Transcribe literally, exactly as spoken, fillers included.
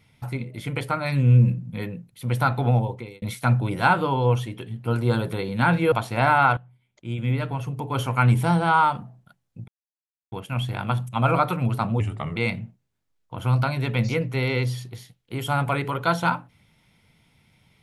Sí, siempre están en, en- siempre están como que necesitan cuidados y, to- y todo el día el veterinario, pasear. Y mi vida como es un poco desorganizada, pues no sé, además, además los gatos me gustan mucho también. Pues son tan independientes, es- ellos andan por ahí por casa